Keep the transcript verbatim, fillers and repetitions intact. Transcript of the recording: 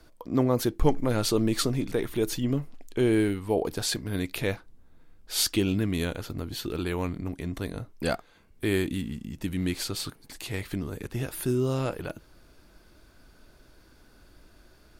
nogle gange til et punkt, når jeg har siddet og mixet en hel dag, flere timer, øh, hvor jeg simpelthen ikke kan skelne mere, altså når vi sidder og laver nogle ændringer ja. øh, i, i det, vi mixer, så kan jeg ikke finde ud af, er det her federe, eller